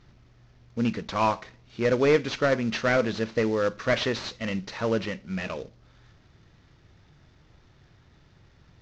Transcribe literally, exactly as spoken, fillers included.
When he could talk, he had a way of describing trout as if they were a precious and intelligent metal.